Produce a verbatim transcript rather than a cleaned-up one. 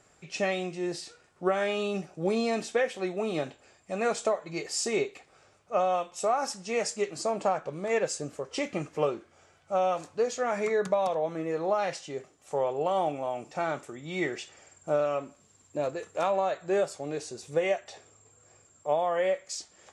changes, rain, wind, especially wind, and they'll start to get sick. Uh, so I suggest getting some type of medicine for chicken flu. Um, this right here bottle, I mean, it'll last you for a long, long time, for years. Um, now, th I like this one. This is Vet R X.